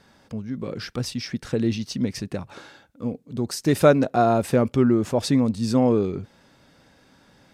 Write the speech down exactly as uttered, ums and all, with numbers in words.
répondu bah, « je ne sais pas si je suis très légitime, et cetera » Donc Stéphane a fait un peu le forcing en disant euh,